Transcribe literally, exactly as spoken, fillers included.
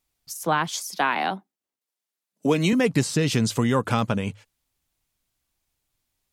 slash style. When you make decisions for your company,